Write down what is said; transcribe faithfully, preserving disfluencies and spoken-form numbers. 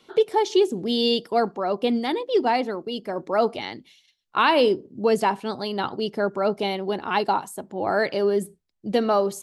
because she's weak or broken. None of you guys are weak or broken. I was definitely not weak or broken when I got support. It was the most